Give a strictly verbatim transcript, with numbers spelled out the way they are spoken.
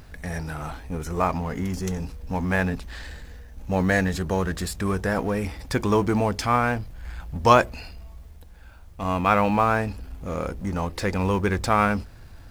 and uh, it was a lot more easy and more managed, more manageable to just do it that way. It took a little bit more time, but um, I don't mind, uh, you know, taking a little bit of time.